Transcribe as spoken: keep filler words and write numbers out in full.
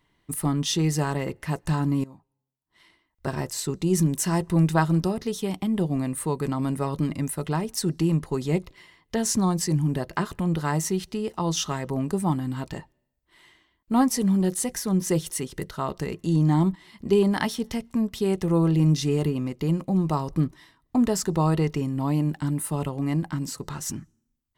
von Cesare Cattaneo. Bereits zu diesem Zeitpunkt waren deutliche Änderungen vorgenommen worden im Vergleich zu dem Projekt, das neunzehnhundertachtunddreißig die Ausschreibung gewonnen hatte. neunzehnhundertsechsundsechzig betraute I N A M den Architekten Pietro Lingeri mit den Umbauten, um das Gebäude den neuen Anforderungen anzupassen.